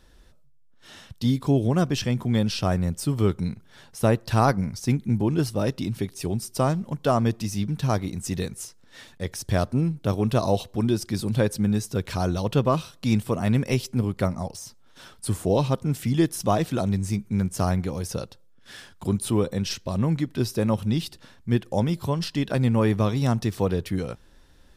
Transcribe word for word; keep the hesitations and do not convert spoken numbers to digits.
Die Corona-Beschränkungen scheinen zu wirken. Seit Tagen sinken bundesweit die Infektionszahlen und damit die sieben Tage Inzidenz. Experten, darunter auch Bundesgesundheitsminister Karl Lauterbach, gehen von einem echten Rückgang aus. Zuvor hatten viele Zweifel an den sinkenden Zahlen geäußert. Grund zur Entspannung gibt es dennoch nicht. Mit Omikron steht eine neue Variante vor der Tür.